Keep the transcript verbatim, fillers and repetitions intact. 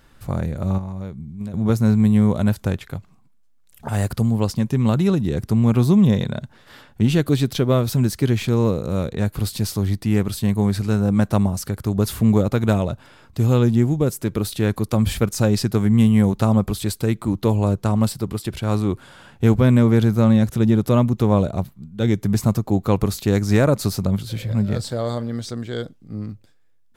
Faj, a ne, vůbec nezmiňuju NFTčka. A jak tomu vlastně ty mladí lidi, jak tomu rozumějí, ne? Víš, jako, že třeba jsem vždycky řešil, jak prostě složitý je prostě někomu vysvětlit MetaMask, jak to vůbec funguje a tak dále. Tyhle lidi vůbec, ty prostě jako tam švrcají, si to vyměňují, tamhle prostě stejku, tohle, tamhle si to prostě přehazují. Je úplně neuvěřitelné, jak ty lidi do toho nabutovali. A Dagi, ty bys na to koukal prostě jak z jara, co se tam prostě všechno děje. Já si ale hlavně myslím, že... Mm,